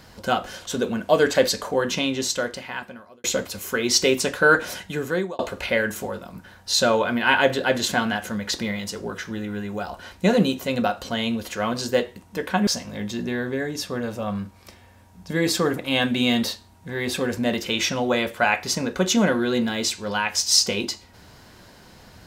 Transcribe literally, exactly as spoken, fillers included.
up so that when other types of chord changes start to happen or other types of phrase states occur, you're very well prepared for them. So, I mean, I, I've, just, I've just found that from experience. It works really, really well. The other neat thing about playing with drones is that they're kind of, they're, they're very sort of, um, very sort of ambient, very sort of meditational way of practicing that puts you in a really nice, relaxed state.